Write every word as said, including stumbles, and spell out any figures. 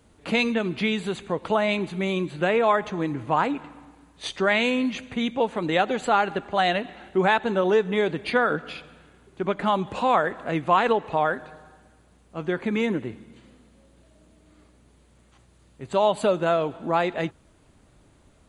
Kingdom, Jesus proclaims, means they are to invite strange people from the other side of the planet who happen to live near the church to become part, a vital part, of their community. It's also, though, right, a